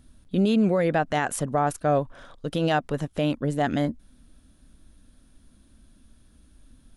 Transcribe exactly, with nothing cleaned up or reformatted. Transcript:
"You needn't worry about that," said Roscoe, looking up with a faint resentment.